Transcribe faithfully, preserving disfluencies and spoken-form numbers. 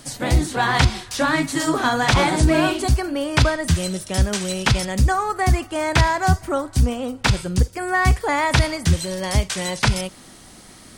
Friends right, trying to holler at me, checking me, but his game is kinda weak, and I know that he cannot approach me, cause I'm looking like class and he's looking like trash.